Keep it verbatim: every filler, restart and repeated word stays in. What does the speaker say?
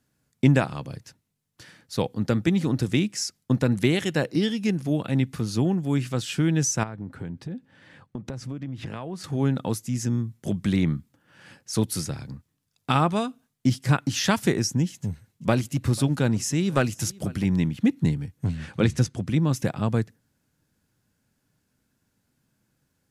in der Arbeit. So, und dann bin ich unterwegs und dann wäre da irgendwo eine Person, wo ich was Schönes sagen könnte und das würde mich rausholen aus diesem Problem, sozusagen. Aber ich, kann, ich schaffe es nicht, mhm. weil ich die Person gar nicht sehe, weil ich das Problem nämlich mitnehme, mhm. weil ich das Problem aus der Arbeit